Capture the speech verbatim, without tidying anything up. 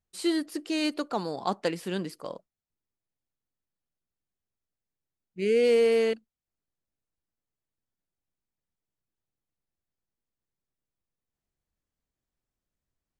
手術系とかもあったりするんですか？ええ。